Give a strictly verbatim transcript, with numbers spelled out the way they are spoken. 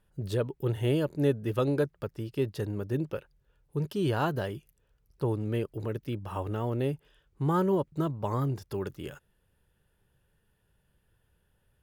जब उन्हें अपने दिवंगत पति के जन्मदिन पर उनकी याद आई तो उनमें उमड़ती भावनाओं ने मानो अपना बांध तोड़ दिया।